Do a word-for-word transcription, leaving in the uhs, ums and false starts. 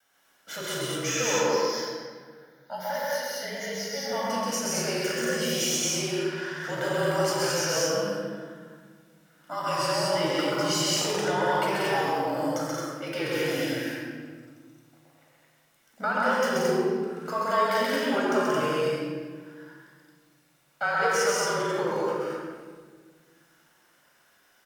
faut trouver une chose. En fait, les expérimenter, ça serait très difficile pour de nombreuses personnes, en raison des conditions dans qu'elles rencontrent et qu'elles vivent. Malgré tout, comme l'a écrit Montgomery, Alexandre Pope,